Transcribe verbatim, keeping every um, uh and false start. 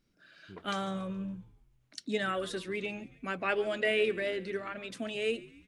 Um, you know, I was just reading my Bible one day, read Deuteronomy twenty-eight,